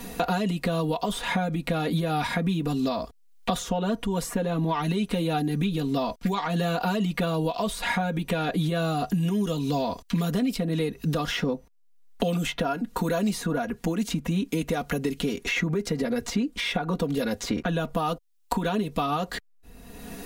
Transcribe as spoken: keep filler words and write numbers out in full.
آلك وأصحابك يا حبيب الله. الصلاة والسلام عليك يا نبي الله وعلى آلك وأصحابك يا نور الله. মাদানী চ্যানেলের দর্শক, অনুষ্ঠান কুরআনী সূরার পরিচিতি এতে আপনাদেরকে শুভেচ্ছা জানাচ্ছি, স্বাগতম জানাচ্ছি। আল্লাহ পাক কুরআনে পাক